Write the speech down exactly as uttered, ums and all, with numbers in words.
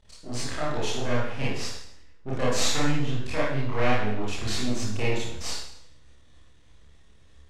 It was accomplished without haste, with that strange and threatening gravity which precedes engagements.